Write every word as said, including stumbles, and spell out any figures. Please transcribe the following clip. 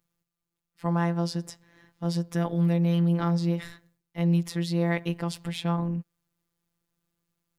Voor mij was het, was het de onderneming aan zich en niet zozeer ik als persoon.